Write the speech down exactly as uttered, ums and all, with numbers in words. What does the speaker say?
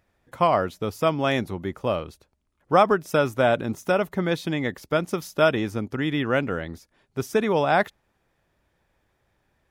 cars, though some lanes will be closed. Roberts says that instead of commissioning expensive studies and three D renderings, the city will actually